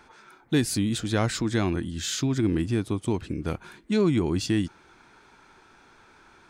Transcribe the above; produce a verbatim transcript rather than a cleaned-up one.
类似于艺术家书这样的以书这个媒介做作品的，又有一些